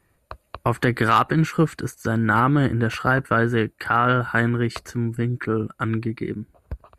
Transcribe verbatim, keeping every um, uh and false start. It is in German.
Auf der Grabinschrift ist sein Name in der Schreibweise Karl Heinrich zum Winkel angegeben.